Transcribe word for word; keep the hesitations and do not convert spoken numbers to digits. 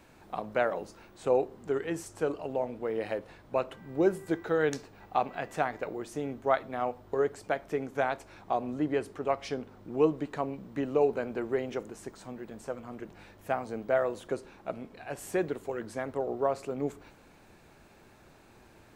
uh, barrels. So there is still a long way ahead. But with the current Um, attack that we're seeing right now, we're expecting that um, Libya's production will become below than the range of the six hundred and seven hundred thousand barrels, because um, as Sidr, for example, or Ras Lanuf,